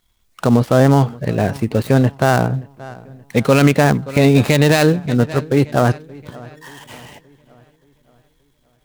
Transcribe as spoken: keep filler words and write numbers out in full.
Como sabemos, eh, la situación está económica en general en nuestro país está